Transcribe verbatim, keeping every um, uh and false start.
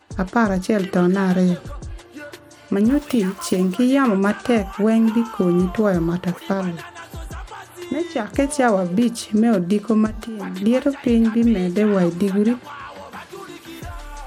apar achiel taon ariyo. Manyo tich chieng' kiyamo matek weng' dhi konyi tuoyo matafali. Ne chake chawa bich me odiko matin, liero piny bi mede wai digri.